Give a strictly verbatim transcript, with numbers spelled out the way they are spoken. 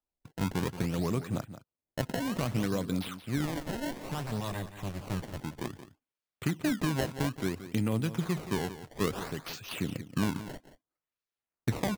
into the thing that we're looking at. According to Anthony Robbins, we have a lot of positive people. People do what they do in order to fulfill Earth six human needs.